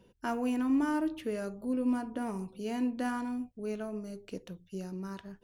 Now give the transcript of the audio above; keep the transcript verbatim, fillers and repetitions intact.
Awino maro cweyo agulu madongo pien dano wilo me keto pii amata.